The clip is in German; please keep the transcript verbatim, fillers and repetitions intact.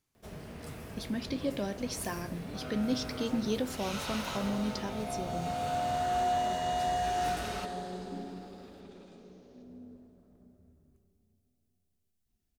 Ich möchte hier deutlich sagen, ich bin nicht gegen jede Form von Kommunitarisierung.